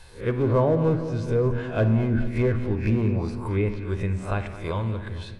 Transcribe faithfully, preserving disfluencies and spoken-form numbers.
It was almost as though a new fearful being was created within sight of the onlookers.